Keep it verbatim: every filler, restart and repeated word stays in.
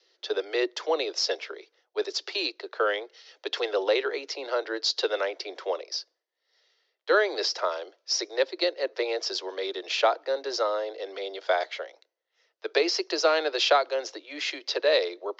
to the mid-twentieth century, with its peak occurring between the later eighteen hundreds to the nineteen twenties. During this time, significant advances were made in shotgun design and manufacturing. The basic design of the shotguns that you shoot today were